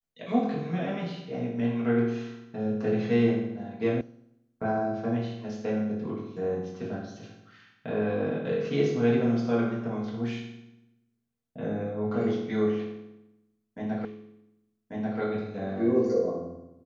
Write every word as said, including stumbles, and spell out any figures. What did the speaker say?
ممكن م ماشي، يعني بما إنه راجل ف آآ تاريخيًا جامد، ف فماشي، الناس دايمًا بتقول دي ستيفانو، دي ستيفانو. آآ في اسم غريب أنا مستغرب إن أنت ما قُلتهوش، آآ هو إيه؟ كارلوس بيول، بما إنك بما إنك راجل بيقول طبعًا.